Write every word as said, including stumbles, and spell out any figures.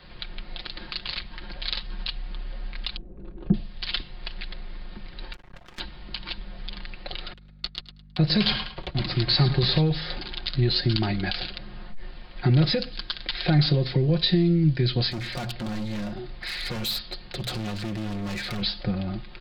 That's it. That's an example solve using my method. And that's it. Thanks a lot for watching. This was in fact my uh, first tutorial video, my first uh,